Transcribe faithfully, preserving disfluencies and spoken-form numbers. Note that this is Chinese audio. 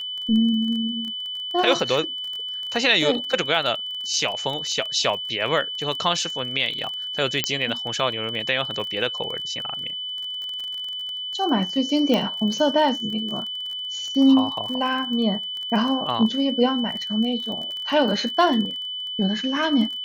嗯，那它有很多，它现在有对，各种各样的小风小小别味儿，就和康师傅面一样，它有最经典的红烧牛肉面，但有很多别的口味的辛拉面。就买最经典红色袋子那个辛好好好拉面，然后你啊，注意不要买成那种，它有的是拌面，有的是拉面，